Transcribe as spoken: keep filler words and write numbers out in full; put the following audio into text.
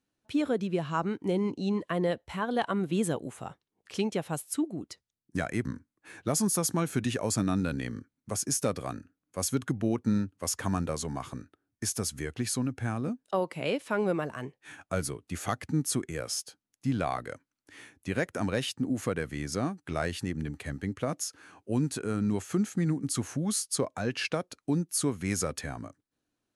Piere, die wir haben, nennen ihn eine Perle am Weserufer. Klingt ja fast zu gut. Ja, eben. Lass uns das mal für dich auseinandernehmen. Was ist da dran? Was wird geboten? Was kann man da so machen? Ist das wirklich so eine Perle? Okay, fangen wir mal an. Also, die Fakten zuerst. Die Lage. Direkt am rechten Ufer der Weser, gleich neben dem Campingplatz und äh, nur fünf Minuten zu Fuß zur Altstadt und zur Wesertherme.